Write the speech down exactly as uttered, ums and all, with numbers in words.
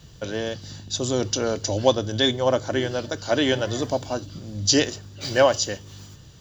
그래 소소 저보다 근데 요라 가려 요나다 가려 요나도 파파 제 매와체